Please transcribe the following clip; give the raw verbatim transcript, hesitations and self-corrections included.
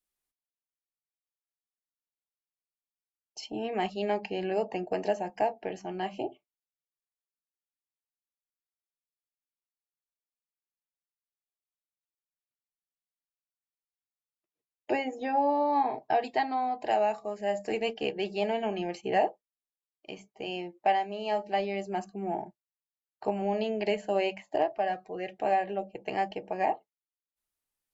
Sí, me imagino que luego te encuentras acá personaje. Pues yo ahorita no trabajo, o sea, estoy de que de lleno en la universidad. Este, para mí Outlier es más como, como un ingreso extra para poder pagar lo que tenga que pagar.